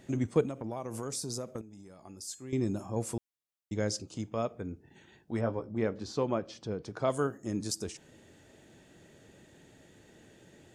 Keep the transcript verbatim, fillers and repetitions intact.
going to be putting up a lot of verses up on the uh, on the screen, and hopefully you guys can keep up. And we have we have just so much to, to cover in just a